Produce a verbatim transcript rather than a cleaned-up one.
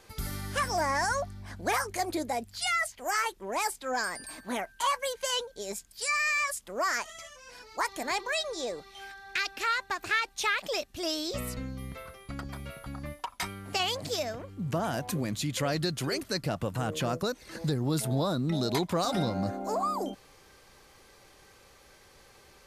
Hello! Welcome to the Just Right restaurant, where everything is just right. What can I bring you? A cup of hot chocolate, please. Thank you. But when she tried to drink the cup of hot chocolate, there was one little problem. Ooh!